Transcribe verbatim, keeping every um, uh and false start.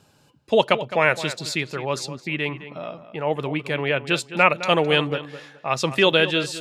pull a couple plants just to see if there was some feeding. Uh, you know, over the weekend we had just not a ton of wind, but uh, some field edges.